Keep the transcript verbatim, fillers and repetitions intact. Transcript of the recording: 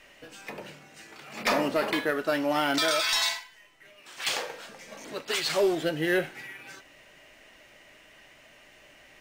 As long as I keep everything lined up with these holes in here.